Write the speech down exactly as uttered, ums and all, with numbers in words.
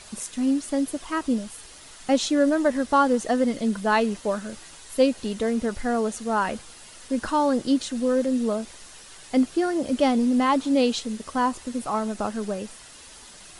a strange sense of happiness, as she remembered her father's evident anxiety for her safety during their perilous ride, recalling each word and look, and feeling again in imagination the clasp of his arm about her waist.